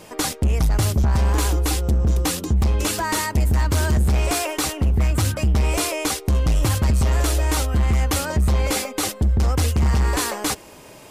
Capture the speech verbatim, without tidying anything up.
Cabeça no falso. E parabéns pra você que me fez entender que minha paixão não é você. Obrigado.